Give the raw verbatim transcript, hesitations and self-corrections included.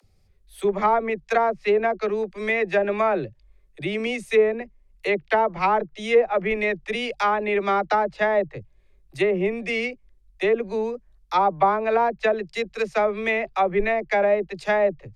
सुभामित्रा सेनक रूपमे जन्मल रिमी सेन एकटा भारतीय अभिनेत्री आ निर्माता छथि जे हिन्दी, तेलुगु आ बाङ्ग्ला चलचित्रसभमे अभिनय करैत छथि।